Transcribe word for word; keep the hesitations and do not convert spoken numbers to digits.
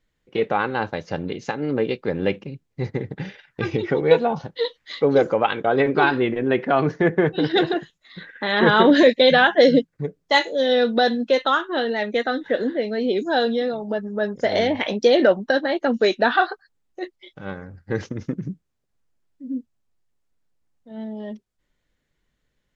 Kế toán là phải chuẩn bị sẵn mấy cái quyển lịch ấy. Thì không biết là công việc của bạn có liên quan gì đến lịch không? À không, cái đó thì chắc ờ, bên kế toán hơn, làm kế toán trưởng thì nguy hiểm hơn, chứ còn mình mình sẽ À, hạn chế đụng tới mấy công việc đó. à. À,